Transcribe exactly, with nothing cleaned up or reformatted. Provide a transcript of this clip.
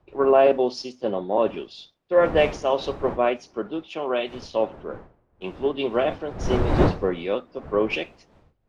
reliable system on modules, Toradex also provides production-ready software, including reference images for Yocto project,